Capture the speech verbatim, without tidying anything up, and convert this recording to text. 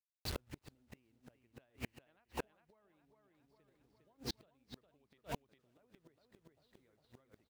of vitamin D intake a day, and that's quite worrying. One study reported a lower risk of osteoporosis